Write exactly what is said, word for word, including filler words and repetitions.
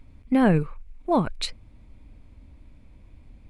No, what?